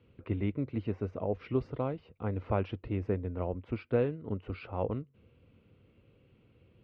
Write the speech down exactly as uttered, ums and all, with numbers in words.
Gelegentlich ist es aufschlussreich, eine falsche These in den Raum zu stellen und zu schauen,